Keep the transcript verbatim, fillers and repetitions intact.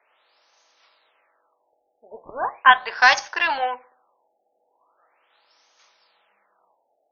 Где отдыхать в Крыму?